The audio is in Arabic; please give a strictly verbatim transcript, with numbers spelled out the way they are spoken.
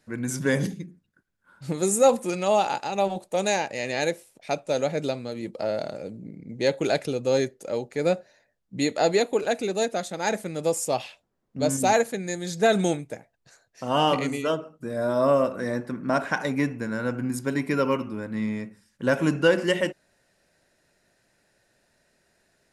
بالنسبة لي. بالظبط، ان هو انا مقتنع يعني. عارف حتى الواحد لما بيبقى بياكل اكل دايت او كده، بيبقى بياكل اكل دايت عشان عارف ان ده الصح، بس امم. عارف ان مش ده الممتع. اه يعني بالظبط، يا- اه يعني انت معاك حق جدا، انا بالنسبة لي كده برضو يعني. الاكل الدايت ليه